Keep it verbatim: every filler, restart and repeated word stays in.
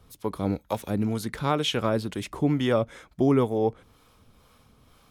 Programm auf eine musikalische Reise durch Cumbia, Bolero,